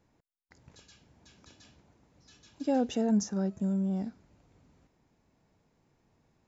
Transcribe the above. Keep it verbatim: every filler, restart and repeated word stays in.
я вообще танцевать не умею